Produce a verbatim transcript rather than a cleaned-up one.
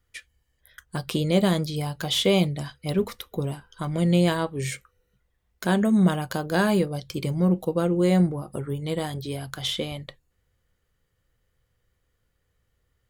akaine erangi ya kashenda erikutukura hamwe n'eya buju kandi omu maraka gaayo batairemu orukoba rw'embwa orwine erangi ya kashenda.